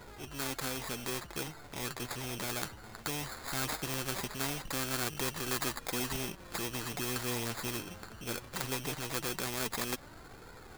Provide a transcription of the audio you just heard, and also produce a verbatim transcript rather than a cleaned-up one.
इतना ही था इस अपडेट पे और कुछ नहीं डाला। तो आज के लिए बस इतना ही। तो अगर अपडेट रिलेटेड कोई भी जो भी वीडियोज़ है या फिर अगर पहले देखना चाहते हो तो हमारे चैनल